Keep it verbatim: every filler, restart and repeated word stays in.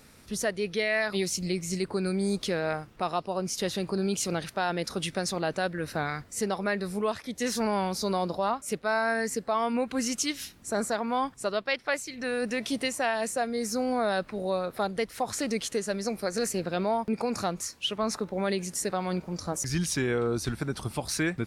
plus à des guerres, il y a aussi de l'exil économique euh, par rapport à une situation économique. Si on n'arrive pas à mettre du pain sur la table, enfin, c'est normal de vouloir quitter son son endroit. C'est pas c'est pas un mot positif, sincèrement. Ça doit pas être facile de de quitter sa sa maison euh, pour enfin euh, d'être forcé de quitter sa maison. Enfin ça c'est vraiment une contrainte. Je pense que pour moi l'exil c'est vraiment une contrainte. L'exil c'est euh, c'est le fait d'être forcé, d'être